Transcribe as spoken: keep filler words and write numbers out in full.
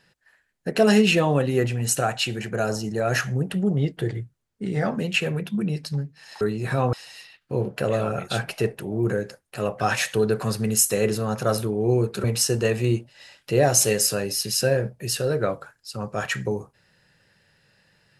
Aquela região ali administrativa de Brasília, eu acho muito bonito ali. E realmente é muito bonito, né? E realmente, pô, aquela Realmente. arquitetura, aquela parte toda com os ministérios um atrás do outro, realmente você deve ter acesso a isso. Isso é, isso é legal, cara. Isso é uma parte boa.